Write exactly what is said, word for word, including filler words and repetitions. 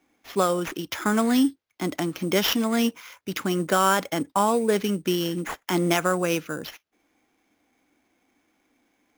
flows eternally and unconditionally between God and all living beings and never wavers.